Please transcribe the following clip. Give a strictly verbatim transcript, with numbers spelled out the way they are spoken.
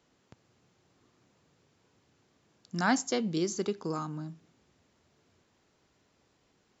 настя без рекламы